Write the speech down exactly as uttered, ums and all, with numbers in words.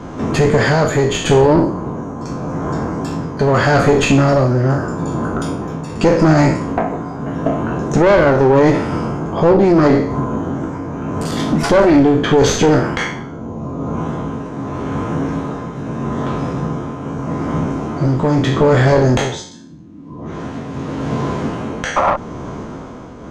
Take a half hitch tool, little half hitch knot on there, get my thread out of the way, holding my dummy loop twister, I'm going to go ahead and just